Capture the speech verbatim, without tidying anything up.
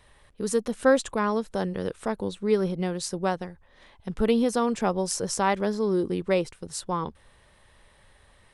It was at the first growl of thunder that Freckles really had noticed the weather, and putting his own troubles aside resolutely, raced for the swamp.